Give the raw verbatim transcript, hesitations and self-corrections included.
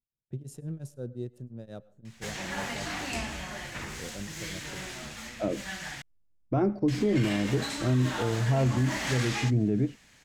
Peki senin mesela diyetin ve yaptığın şeyi anlatmak mısın? Eee, ön sormak gerekirse. Abi, ben koşuyorum abi. Ben e, her gün ya da iki günde bir.